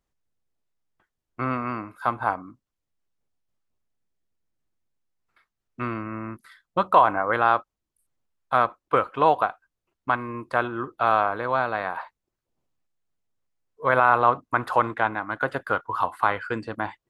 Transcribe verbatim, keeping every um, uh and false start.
อืมอืมคำถาม อืมเมื่อก่อนอ่ะเวลาเอ่อเปลือกโลกอ่ะมันจะรู้เอ่อเรียกว่าอะไรอ่ะเวลาเรามันชนกันอ่ะมันก็จะเกิดภูเขาไฟขึ้นใช่ไหม